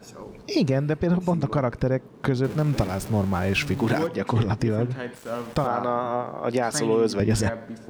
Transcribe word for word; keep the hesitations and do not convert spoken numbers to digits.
So, igen, de például pont a karakterek között nem találsz normális figurát gyakorlatilag. Talán a, a gyászoló özvegy ezen.